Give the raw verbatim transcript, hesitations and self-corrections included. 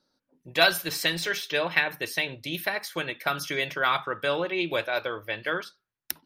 Does the sensor still have the same defects when it comes to interoperability with other vendors?